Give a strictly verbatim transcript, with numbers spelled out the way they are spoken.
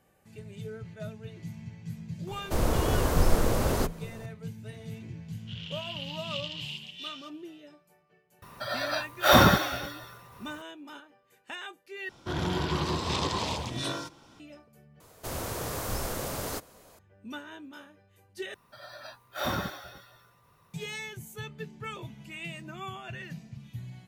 Can hear a bell ring. One more, get everything. Oh, oh, mamma mia. Here I go again. My, my, how can my, my, just yes, I've been broken hearted.